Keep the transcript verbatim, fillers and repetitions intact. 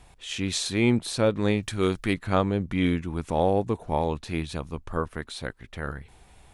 She seemed suddenly to have become imbued with all the qualities of the perfect secretary.